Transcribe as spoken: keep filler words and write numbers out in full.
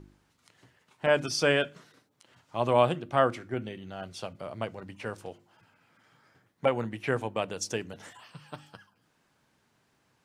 Had to say it. Although I think the Pirates are good in eighty-nine, so I might want to be careful. Might want to be careful about that statement.